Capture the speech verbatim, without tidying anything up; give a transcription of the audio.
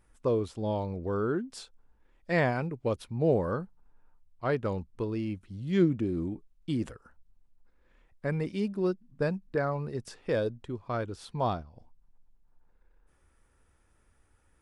those long words. And what's more, I don't believe you do either." And the eaglet bent down its head to hide a smile.